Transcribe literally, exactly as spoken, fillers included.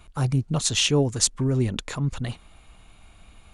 I need not assure this brilliant company.